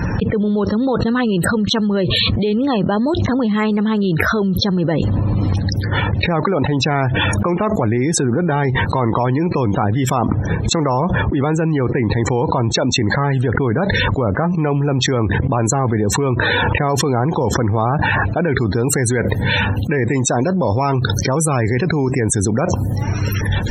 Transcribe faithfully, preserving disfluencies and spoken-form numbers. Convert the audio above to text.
từ mùng một tháng một năm hai nghìn không trăm mười đến ngày ba mươi mốt tháng mười hai năm hai nghìn không trăm mười bảy. Theo kết luận thanh tra, công tác quản lý sử dụng đất đai còn có những tồn tại vi phạm. Trong đó, Ủy ban nhân dân nhiều tỉnh, thành phố còn chậm triển khai việc thu hồi đất của các nông lâm trường bàn giao về địa phương theo phương án cổ phần hóa đã được Thủ tướng phê duyệt, để tình trạng đất bỏ hoang kéo dài gây thất thu tiền sử dụng đất.